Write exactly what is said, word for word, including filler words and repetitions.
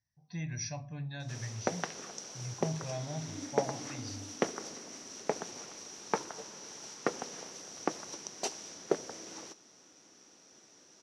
remporté le championnat de Belgique et du contre-la-montre trois reprises.